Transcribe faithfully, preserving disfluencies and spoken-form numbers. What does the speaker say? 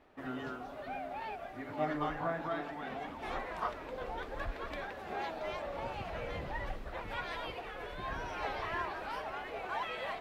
Everybody my graduate.